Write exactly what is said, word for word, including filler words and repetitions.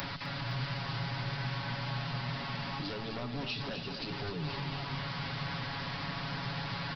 Я не могу читать, если плыву.